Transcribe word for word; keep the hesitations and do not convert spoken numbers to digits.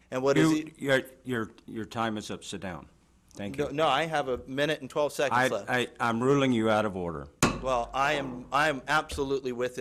And what you, is it? Your, your, your time is up. Sit down. Thank you. No, no, I have a minute and twelve seconds I, left. I, I'm ruling you out of order. Well, I am, I am absolutely with it.